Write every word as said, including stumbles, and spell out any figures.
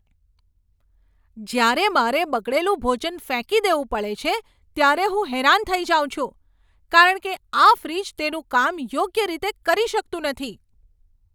જ્યારે મારે બગડેલું ભોજન ફેંકી દેવું પડે છે ત્યારે હું હેરાન થઈ જાઉં છું, કારણ કે આ ફ્રિજ તેનું કામ યોગ્ય રીતે કરી શકતું નથી!